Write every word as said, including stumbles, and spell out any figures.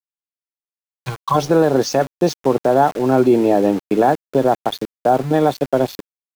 El cost de les receptes portarà una línia d'enfilat per a facilitar-ne la separació.